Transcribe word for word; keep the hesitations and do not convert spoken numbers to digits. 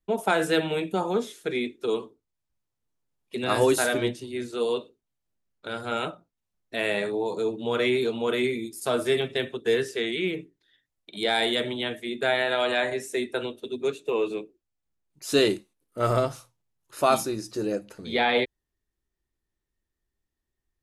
Como faz é muito arroz frito, que não é Arroz frito. necessariamente risoto. Aham. É, eu, eu morei, eu morei sozinho um tempo desse aí, e aí a minha vida era olhar a receita no Tudo Gostoso. Sei. Aham. Faço E, isso direto e também. aí